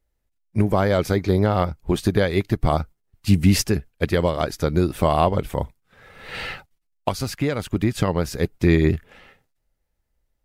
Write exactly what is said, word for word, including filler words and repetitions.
nu var jeg altså ikke længere hos det der ægtepar. De vidste, at jeg var rejst derned for at arbejde for. Og så sker der sgu det, Thomas, at øh,